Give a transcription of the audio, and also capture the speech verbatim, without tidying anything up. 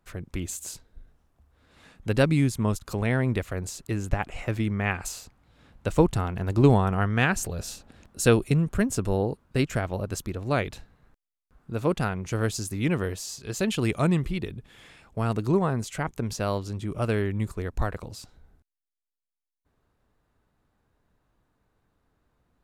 different beasts. The W's most glaring difference is that heavy mass. The photon and the gluon are massless, so in principle, they travel at the speed of light. The photon traverses the universe essentially unimpeded, while the gluons trap themselves into other nuclear particles.